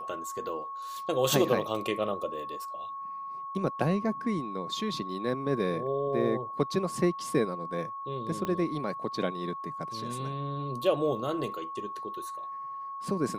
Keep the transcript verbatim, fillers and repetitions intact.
ったんですけど、なんかお仕事の関係かなんかでですか？はいはい、今大学院の修士にねんめで、でこっちの正規生なので、うんうんうん、でそれで今こちらにいるっていう形ですね。うーん、じゃあもう何年か行ってるってことですか？そうですね。